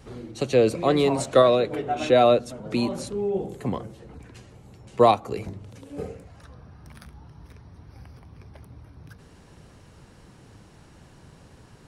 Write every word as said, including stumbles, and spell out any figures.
such as onions, garlic, shallots, beets, come on, broccoli.